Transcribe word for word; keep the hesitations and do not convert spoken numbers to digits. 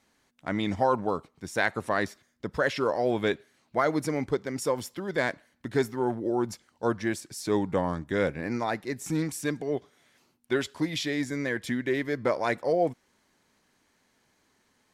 I mean, hard work, the sacrifice, the pressure, all of it. Why would someone put themselves through that? Because the rewards are just so darn good. And like, it seems simple. There's cliches in there too, David, but like all